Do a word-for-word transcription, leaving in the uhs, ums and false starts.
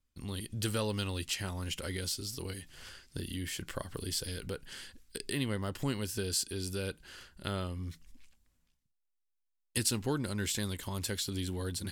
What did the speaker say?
developmentally challenged, I guess is the way that you should properly say it. But anyway, my point with this is that um, it's important to understand the context of these words and